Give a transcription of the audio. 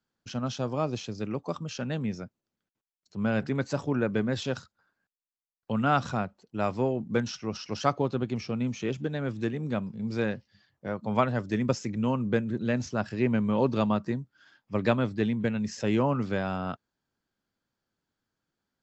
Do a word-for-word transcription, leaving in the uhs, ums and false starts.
שנה שעברה זה שזה לא כל כך משנה מזה. זאת אומרת, אם הצלחו במשך עונה אחת לעבור בין שלוש, שלושה קוורטרבקים שונים, שיש ביניהם הבדלים גם, אם זה, כמובן ההבדלים בסגנון בין לנס לאחרים הם מאוד דרמטיים, אבל גם ההבדלים בין הניסיון וה...